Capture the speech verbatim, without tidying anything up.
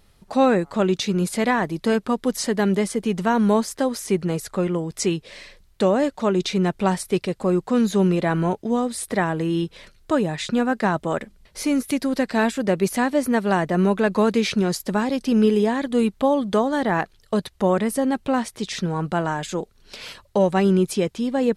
Kojoj količini se radi? To je poput sedamdeset dva mosta u Sidnejskoj luci. To je količina plastike koju konzumiramo u Australiji, pojašnjava Gabor. S instituta kažu da bi savezna vlada mogla godišnje ostvariti milijardu i pol dolara od poreza na plastičnu ambalažu. Ova inicijativa je